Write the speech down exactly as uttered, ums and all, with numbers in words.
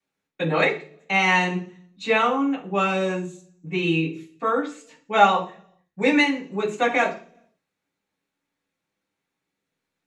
Benoit, and Joan was the first well, women what stuck out